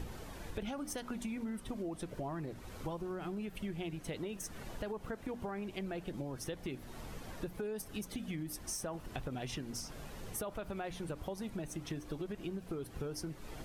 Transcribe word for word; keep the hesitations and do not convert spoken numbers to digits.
But how exactly do you move towards acquiring it? Well, there are only a few handy techniques that will prep your brain and make it more receptive. The first is to use self-affirmations. Self-affirmations are positive messages delivered in the first person